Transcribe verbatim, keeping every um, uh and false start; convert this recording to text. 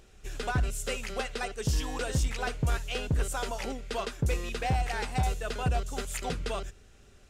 Body stay wet like a shooter. She like my aim cause I'm a hooper. Baby bad, I had the butter coupe scooper.